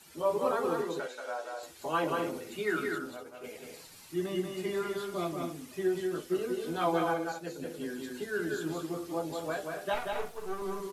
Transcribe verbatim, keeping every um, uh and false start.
Well, what I would accept that is finally, tears have a chance. You mean tears from tears for fears? No, we're not sniffing the tears. Tears is what one sweat. That, that